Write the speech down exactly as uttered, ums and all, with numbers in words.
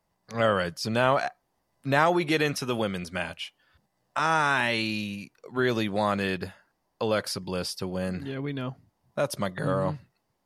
All right, so now, now we get into the women's match. I really wanted Alexa Bliss to win. Yeah, we know. That's my girl. Mm-hmm.